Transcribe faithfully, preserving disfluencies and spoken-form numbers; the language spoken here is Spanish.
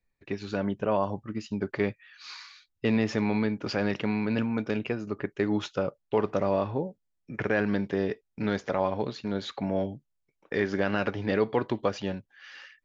que eso sea mi trabajo, porque siento que en ese momento, o sea, en el que, en el momento en el que haces lo que te gusta por trabajo, realmente no es trabajo, sino es como es ganar dinero por tu pasión.